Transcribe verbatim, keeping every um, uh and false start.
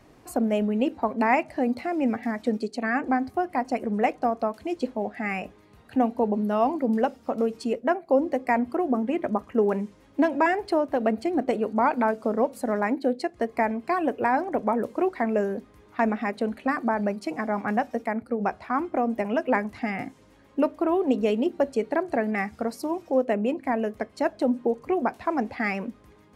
สำเนียงมือนี้พอกได้เคยท่ามีมหาชนจิตร้านบานเพื่อการใจรุมเล็กต่อต่อขึ้นจิโฮหายขนมโกบมน้องรุมลับก็โดยเจียดังก้นแต่การครูบังริดระบักลวนนักบ้านโจเตอร์บัญชีมาเตยบอสโดยกรบสระลังโจชัดแต่การการหลึกล้างระบักหลุกครูขังเลือให้มหาชนคลาบานบัญชีอารมณ์อันดับแต่การครูบัดท้อมพร้อมแต่งเลิกล้างถาลูกครูนิยัยนิปจิตรำตรังนากระทรวงกูแต่เบี้ยนการเลือกตักชัดจมปูครูบัดท้อมมันไทม์